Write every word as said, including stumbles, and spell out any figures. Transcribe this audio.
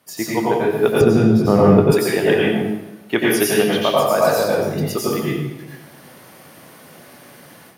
Zielgruppe der vierzehn- bis neunundvierzig-Jährigen gibt sich mit Schwarz-Weiß-Fernsehen nicht zufrieden.